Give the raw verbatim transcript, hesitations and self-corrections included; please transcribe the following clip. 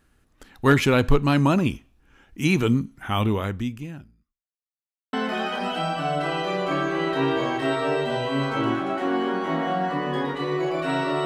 Where should I put my money? Even, how do I begin?